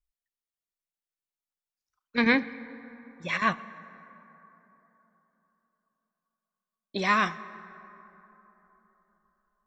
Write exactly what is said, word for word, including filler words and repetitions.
Mhm. Ja, ja.